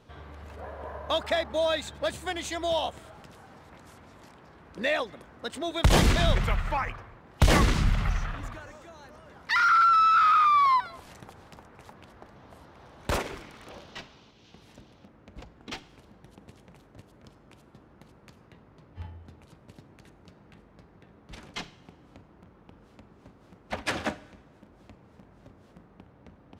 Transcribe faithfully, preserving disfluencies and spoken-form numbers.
Okay, boys, let's finish him off. Nailed him. Let's move him to the kill. It's a fight. He's got a gun.